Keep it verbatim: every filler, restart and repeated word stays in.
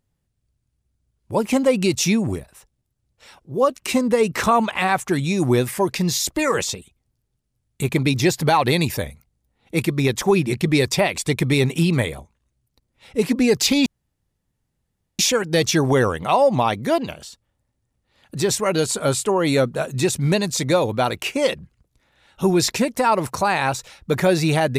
What can they get you with? What can they come after you with for conspiracy? It can be just about anything. It could be a tweet. It could be a text. It could be an email. It could be a t-shirt that you're wearing. Oh, my goodness. I just read a, a story uh, just minutes ago about a kid who was kicked out of class because he had the